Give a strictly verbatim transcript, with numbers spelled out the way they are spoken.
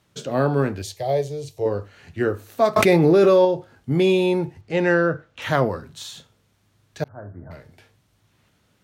armor and disguises for your fucking little, mean, inner cowards to hide behind.